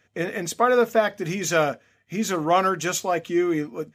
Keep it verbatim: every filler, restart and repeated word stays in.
in, in spite of the fact that he's a he's a runner just like you. He,